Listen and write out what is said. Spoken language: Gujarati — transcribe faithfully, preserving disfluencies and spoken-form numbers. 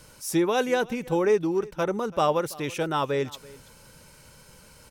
સેવાલિયાથી થોડે દૂર થર્મલ પાવર સ્ટેશન આવેલ છે.